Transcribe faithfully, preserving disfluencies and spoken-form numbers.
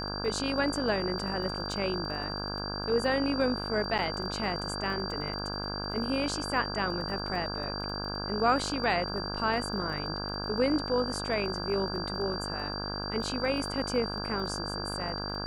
but she went alone into her little chamber. There was only room for a bed and chair to stand in it, and here she sat down with her prayer book, and while she read with a pious mind, the wind bore the strains of the organ towards her, and she raised her tearful countenance and said,